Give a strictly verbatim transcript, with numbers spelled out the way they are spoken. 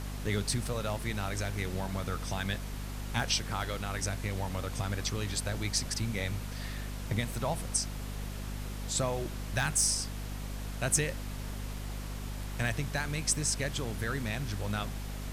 They go to Philadelphia, not exactly a warm weather climate. At Chicago, not exactly a warm weather climate. It's really just that Week sixteen game against the Dolphins. So that's that's it. And I think that makes this schedule very manageable. Now,